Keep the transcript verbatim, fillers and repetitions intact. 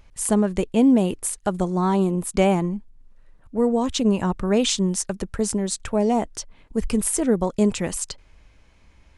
Some of the inmates of the lion's den were watching the operations of the prisoner's toilette with considerable interest.